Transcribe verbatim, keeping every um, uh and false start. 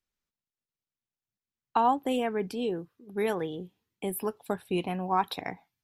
All they ever do, really, is look for food and water.